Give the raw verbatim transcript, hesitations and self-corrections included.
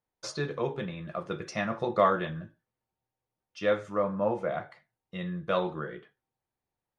requested opening of the Botanical Garden Jevremovac in Belgrade.